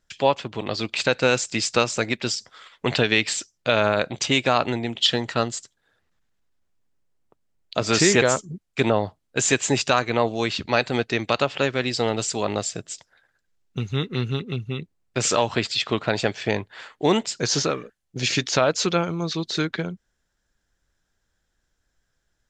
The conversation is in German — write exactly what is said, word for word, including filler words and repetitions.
sportverbunden. Also du kletterst, dies, das, dann gibt es unterwegs äh, einen Teegarten, in dem du chillen kannst. Also ist jetzt, Teegarten? genau, ist jetzt nicht da genau, wo ich meinte mit dem Butterfly Valley, sondern das ist woanders jetzt. Mhm, mhm, mhm. Das ist auch richtig cool, kann ich empfehlen. Und Es ist aber, wie viel zahlst du da immer so circa?